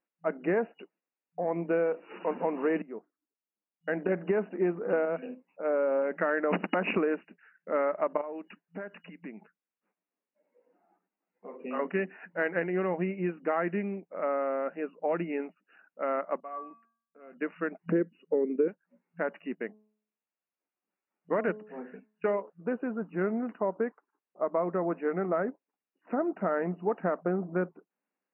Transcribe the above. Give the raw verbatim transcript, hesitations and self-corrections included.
a guest on the on, on radio, and that guest is a, a kind of specialist uh, about pet keeping. Okay. Okay, and and you know he is guiding uh, his audience uh, about uh, different tips on the pet keeping. Got it? Okay. So this is a general topic about our general life. Sometimes what happens that